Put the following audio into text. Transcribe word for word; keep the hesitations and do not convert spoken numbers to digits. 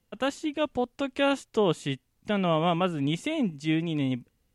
私がポッドキャストを知ったのは、まあ、まずにせんじゅうにねんに